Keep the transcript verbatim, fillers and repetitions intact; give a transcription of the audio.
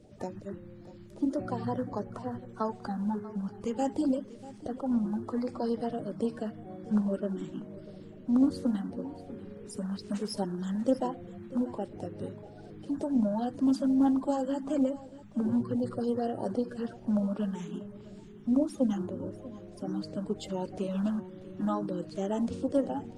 କିନ୍ତୁ କାହାର କଥା ଆଉ କାମ ମୋତେ ବାଧିଲେ ତାକୁ ମୁହଁ ଖୋଲି କହିବାର ଅଧିକାର ମୋର ନାହିଁ। ମୁଁ ସୁନା ବୋଉ, ସମସ୍ତଙ୍କୁ ସମ୍ମାନ ଦେବା ମୋ କର୍ତ୍ତବ୍ୟ, କିନ୍ତୁ ମୋ ଆତ୍ମସମ୍ମାନକୁ ଆଘାତ ହେଲେ ମୁହଁ ଖୋଲି କହିବାର ଅଧିକାର ମୋର ନାହିଁ। ମୁଁ ସୁନା ବୋଉ, ସମସ୍ତଙ୍କୁ ଛଅ ତିହାଣ ନ ଭଜା ରାନ୍ଧିକି ଦେବା